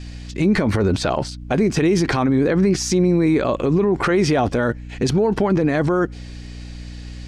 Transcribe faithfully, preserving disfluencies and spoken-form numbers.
income for themselves. I think today's economy, with everything seemingly a, a little crazy out there, is more important than ever